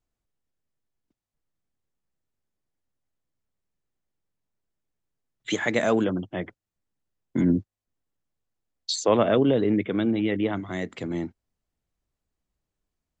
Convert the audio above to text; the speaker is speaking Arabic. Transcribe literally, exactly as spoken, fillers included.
في حاجة أولى من حاجة. مم. الصلاة أولى لأن كمان هي ليها ميعاد كمان.